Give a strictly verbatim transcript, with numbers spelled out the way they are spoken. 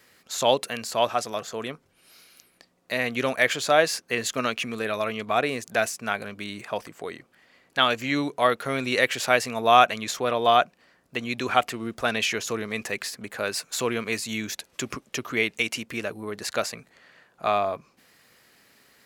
salt, and salt has a lot of sodium, and you don't exercise, it's going to accumulate a lot in your body, and that's not going to be healthy for you. Now, if you are currently exercising a lot and you sweat a lot, then you do have to replenish your sodium intakes, because sodium is used to to create A T P, like we were discussing. Uh,